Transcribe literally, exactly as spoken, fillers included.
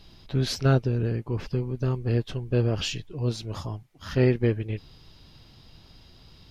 دوست نداره. گفته بودم بهتون ببخشید. عذر میخوام. خیر ببینید.